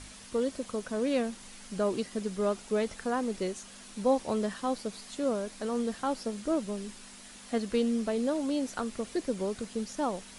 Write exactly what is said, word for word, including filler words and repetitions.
political career, though it had brought great calamities both on the House of Stuart and on the House of Bourbon, had been by no means unprofitable to himself.